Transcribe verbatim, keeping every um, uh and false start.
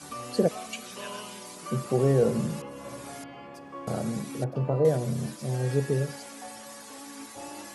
C'est la On pourrait euh, euh, la comparer à un, à un G P S.